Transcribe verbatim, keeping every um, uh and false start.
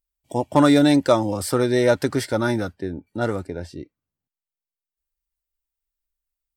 こ, このよねんかんはそれでやっていくしかないんだってなるわけだし。